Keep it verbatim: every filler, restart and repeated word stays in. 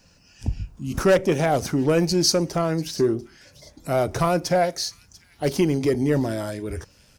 You correct it how? Through lenses sometimes, through uh, contacts. I can't even get near my eye with a